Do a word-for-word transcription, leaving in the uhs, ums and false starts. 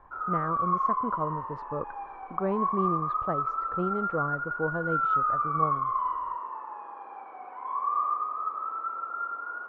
Now, in the second column of this book, the grain of meaning was placed, clean and dry, before her ladyship every morning.